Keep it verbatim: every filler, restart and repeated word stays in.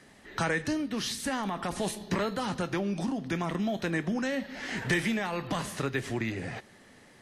care, dându-și seama că a fost prădată de un grup de marmote nebune, devine albastră de furie.